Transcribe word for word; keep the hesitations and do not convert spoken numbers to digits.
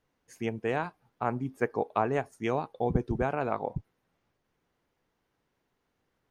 Koefizientea handitzeko aleazioa hobetu beharra dago.